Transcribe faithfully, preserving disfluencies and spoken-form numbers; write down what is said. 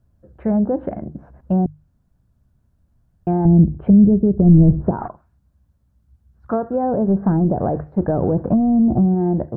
transitions and, and changes within yourself. Scorpio is a sign that likes to go within and